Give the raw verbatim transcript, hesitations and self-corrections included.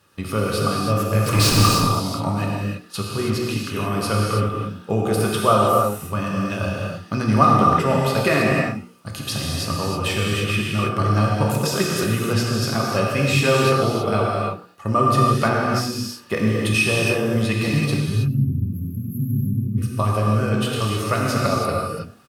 First, I love every single song on it, so please keep your eyes open. August the twelfth, when uh, when the new album drops. Again, I keep saying this on all the shows, you should know it by now, but for the sake of the new listeners out there, these shows are all about promoting the bands, getting you to share their music, getting you to buy their merch, tell your friends about them.